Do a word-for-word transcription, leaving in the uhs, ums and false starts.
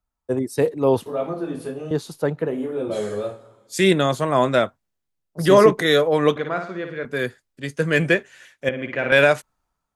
de dise- los programas de diseño y eso está increíble, la verdad. Sí, no, son la onda. Sí, Yo sí. lo que, o lo que más odié, fíjate, tristemente, en mi carrera